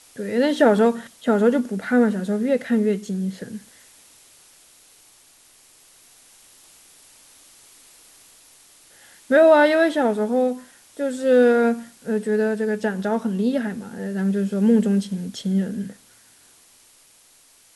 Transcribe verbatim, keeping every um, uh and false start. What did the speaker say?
对，那小时候小时候就不怕嘛，小时候越看越精神。没有啊，因为小时候就是呃觉得这个展昭很厉害嘛，呃咱们就是说梦中情情人。